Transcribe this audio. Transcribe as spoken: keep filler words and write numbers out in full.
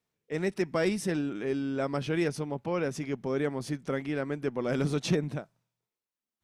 En este país el, el, la mayoría somos pobres, así que podríamos ir tranquilamente por la de los ochenta.